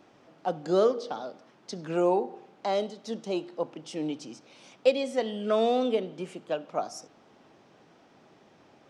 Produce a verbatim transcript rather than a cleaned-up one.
a girl child to grow and to take opportunities. It is a long and difficult process.